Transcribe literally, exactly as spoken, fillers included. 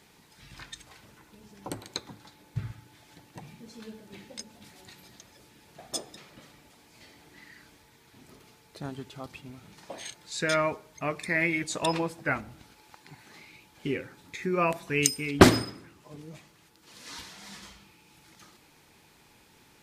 这样就调平了。So okay, it's almost done. Here, two of the gauge.